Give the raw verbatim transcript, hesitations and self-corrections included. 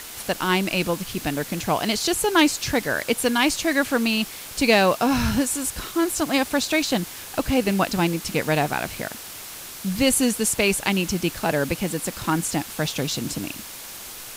that I'm able to keep under control. And it's just a nice trigger. It's a nice trigger for me to go, oh, this is constantly a frustration. Okay, then what do I need to get rid of out of here? This is the space I need to declutter because it's a constant frustration to me.